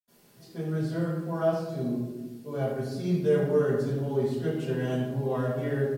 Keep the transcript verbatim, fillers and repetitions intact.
It's been reserved for us to, who have received their words in Holy Scripture and who are here